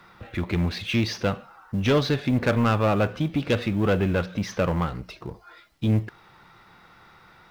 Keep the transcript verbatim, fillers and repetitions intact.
Più che musicista, Joseph incarnava la tipica figura dell'artista romantico, in